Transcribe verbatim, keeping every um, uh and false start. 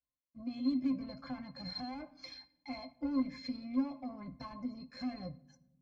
Nei libri delle cronache Her è o il figlio o il padre di Caleb.